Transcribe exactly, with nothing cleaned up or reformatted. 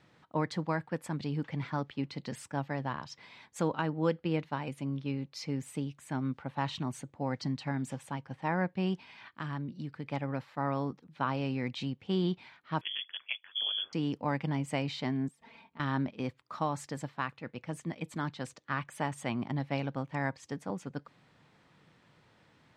or to work with somebody who can help you to discover that. So I would be advising you to seek some professional support in terms of psychotherapy. Um, you could get a referral via your G P, have the organisations um, if cost is a factor, because it's not just accessing an available therapist, it's also the